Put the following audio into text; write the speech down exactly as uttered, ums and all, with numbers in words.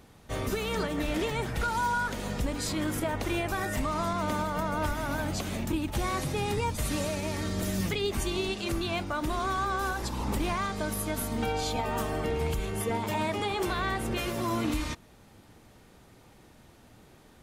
Было нелегко, но решился превозмочь препятствия все, прийти и мне помочь. Прятался смельчак за этой маской у него.